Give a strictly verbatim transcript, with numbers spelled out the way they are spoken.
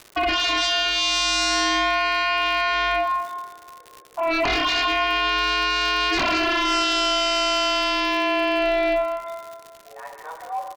Nine comfortable?